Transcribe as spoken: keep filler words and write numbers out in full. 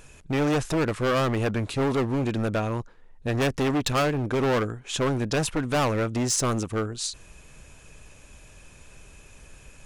Nearly a third of her army had been killed or wounded in the battle, and yet they retired in good order, showing the desperate valor of these sons of hers.